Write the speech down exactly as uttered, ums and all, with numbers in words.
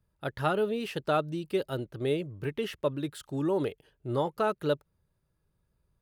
अठारहवीं शताब्दी के अंत में ब्रिटिश पब्लिक स्कूलों में नौका क्लब